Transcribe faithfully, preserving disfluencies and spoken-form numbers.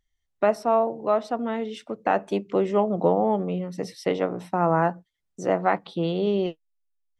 O pessoal gosta mais de escutar, tipo, João Gomes, não sei se você já ouviu falar, Zé Vaqueiro.